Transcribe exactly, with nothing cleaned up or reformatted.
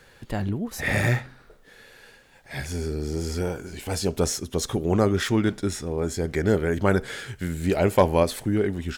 Was ist da los? Hä? Also, ich weiß nicht, ob das, ob das Corona geschuldet ist, aber es ist ja generell. Ich meine, wie einfach war es früher, irgendwelche